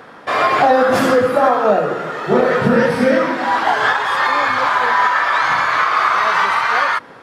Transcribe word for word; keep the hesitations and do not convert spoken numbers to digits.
Hey, this is what it sound like. What, Princeton?